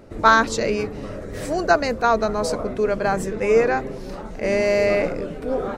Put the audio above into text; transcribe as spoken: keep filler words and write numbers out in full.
Parte aí fundamental da nossa cultura brasileira. É,